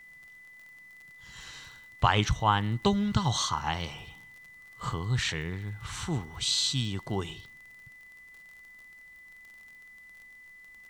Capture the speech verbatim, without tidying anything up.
百川东到海，何时复西归？